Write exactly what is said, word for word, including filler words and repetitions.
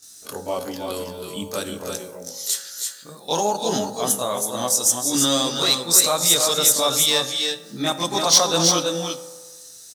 probabil Imperiul Român. Ori oricum, asta urma să spun, băi, cu sclavie, fără sclavie, mi-a plăcut așa de mult,